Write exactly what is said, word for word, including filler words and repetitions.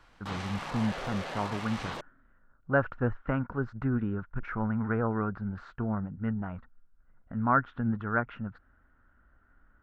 in thin temps all the winter, left the thankless duty of patrolling railroads in the storm at midnight, and marched in the direction of